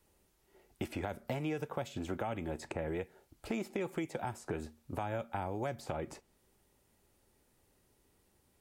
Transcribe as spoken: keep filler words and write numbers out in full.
If you have any other questions regarding urticaria, please feel free to ask us via our website.